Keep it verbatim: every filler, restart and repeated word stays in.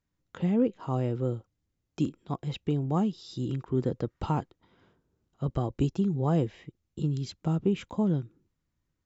Cleric however did not explain why he included the part about beating wife in his published column